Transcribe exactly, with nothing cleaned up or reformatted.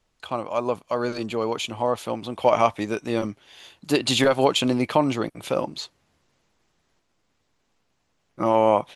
kind of I love I really enjoy watching horror films. I'm quite happy that the um. Did, did you ever watch any of the Conjuring films? Oh,